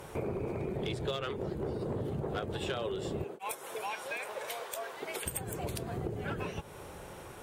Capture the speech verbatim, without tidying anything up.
He's got him up the shoulders.